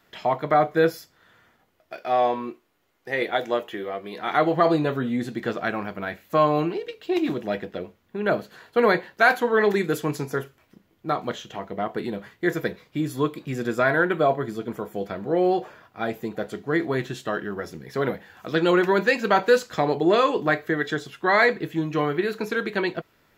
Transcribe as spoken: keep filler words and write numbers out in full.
talk about this, um, hey, I'd love to. I mean, I, I will probably never use it because I don't have an iPhone. Maybe Katie would like it, though. Who knows? So anyway, that's where we're going to leave this one since there's not much to talk about. But, you know, here's the thing. He's looking. He's a designer and developer. He's looking for a full-time role. I think that's a great way to start your resume. So anyway, I'd like to know what everyone thinks about this. Comment below. Like, favorite, share, subscribe. If you enjoy my videos, consider becoming a